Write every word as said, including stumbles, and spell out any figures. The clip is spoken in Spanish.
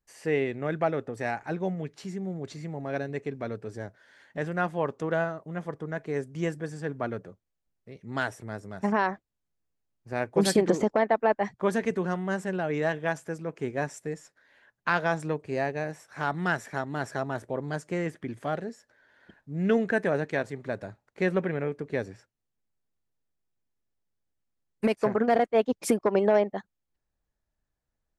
Sí, no el baloto, o sea, algo muchísimo, muchísimo más grande que el baloto. O sea, es una fortuna, una fortuna que es diez veces el baloto. ¿Sí? Más, más, más. Ajá. O sea, Uy, cosa que entonces, tú, ¿cuánta plata? cosa que tú jamás en la vida gastes lo que gastes, hagas lo que hagas, jamás, jamás, jamás, por más que despilfarres, nunca te vas a quedar sin plata. ¿Qué es lo primero que tú que haces? Me O sea, compro una R T X cinco mil noventa.